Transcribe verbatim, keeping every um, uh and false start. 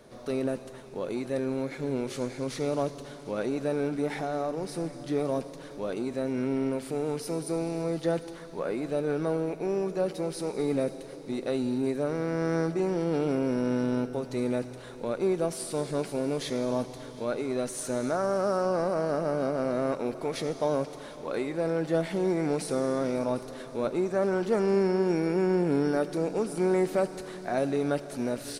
وإذا الوحوش حشرت وإذا البحار سجرت وإذا النفوس زوجت وإذا الموءودة سئلت بأي ذنب قتلت وإذا الصحف نشرت وإذا السماء كشطت وإذا الجحيم سعرت وإذا الجنة أزلفت علمت نفس